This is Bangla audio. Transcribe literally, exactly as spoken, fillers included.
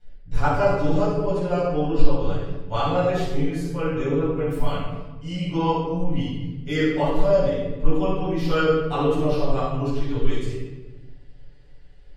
ঢাকা দোহার উপজেলা পৌরসভায় বাংলাদেশ মিউনিসিপাল ডেভেলপমেন্ট ফান্ড ই-গ-উ-ডি এর অর্থায়নে প্রকল্প বিষয়ক আলোচনা সভা অনুষ্ঠিত হয়েছে।